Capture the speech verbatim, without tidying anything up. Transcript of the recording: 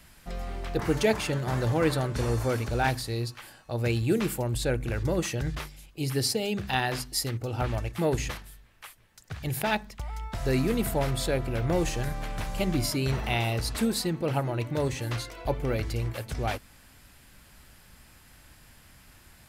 The projection on the horizontal or vertical axis of a uniform circular motion is the same as simple harmonic motion. In fact, the uniform circular motion can be seen as two simple harmonic motions operating at right